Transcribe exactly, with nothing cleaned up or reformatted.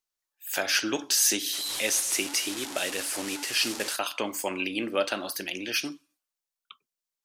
Verschluckt sich S C T bei der phonetischen Betrachtung von Lehnwörtern aus dem Englischen?